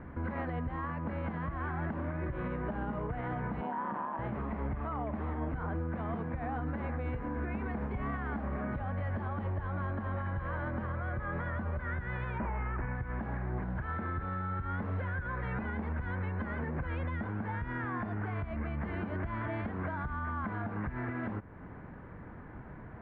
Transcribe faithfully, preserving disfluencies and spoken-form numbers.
really knock me out. Leave the west behind. Oh, Moscow girl, make me scream and shout. Georgia's always on my mama, mama, mama, mama, mama, yeah. Oh, show me around, you tell me mine is sweet out south. Take me to your daddy's bar.